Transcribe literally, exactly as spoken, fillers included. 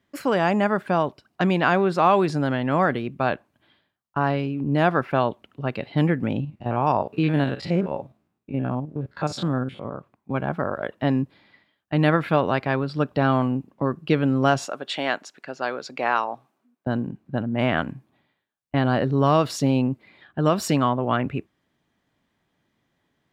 Truthfully, I never felt, I mean, I was always in the minority, but I never felt like it hindered me at all, even at a table, you know, with customers or whatever. And I never felt like I was looked down or given less of a chance because I was a gal than than a man. And I love seeing, I love seeing all the wine people.